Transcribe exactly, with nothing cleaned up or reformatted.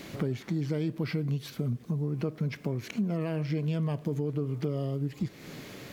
Europejskiej za jej pośrednictwem mogły dotknąć Polski. Na razie nie ma powodów do wielkich